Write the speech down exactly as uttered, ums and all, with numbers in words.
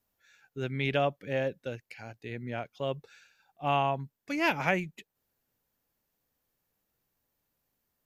the meetup at the goddamn yacht club. Um, but yeah, I